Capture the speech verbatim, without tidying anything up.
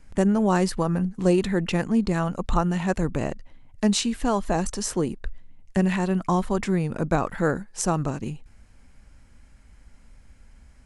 Then the wise woman laid her gently down upon the heather bed, and she fell fast asleep, and had an awful dream about her somebody.